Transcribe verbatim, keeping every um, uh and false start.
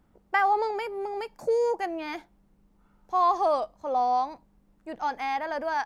แปลว่ามึงไม่มึงไม่คู่กันไงพอเหอะขอร้องหยุดอ่อนแอได้แล้วด้วย